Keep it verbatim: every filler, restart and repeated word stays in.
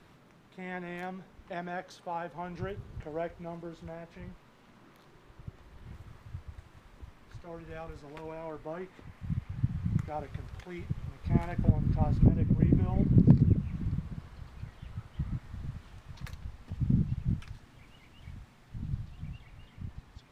Can-Am M X five hundred, correct numbers matching. Started out as a low-hour bike, got a complete mechanical and cosmetic rebuild.